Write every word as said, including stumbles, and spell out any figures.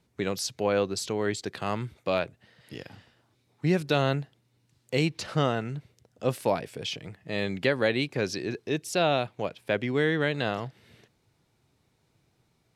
we don't spoil the stories to come, but yeah, we have done a ton of fly fishing. And get ready, because it, it's, uh, what, February right now.